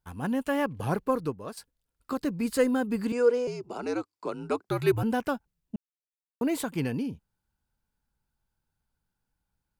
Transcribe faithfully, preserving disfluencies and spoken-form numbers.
सामान्यतया भरपर्दो बस कतै बिचैमा बिग्रियो रे भनेर कन्डक्टरले भन्दा त हुनै सकिनँ नि।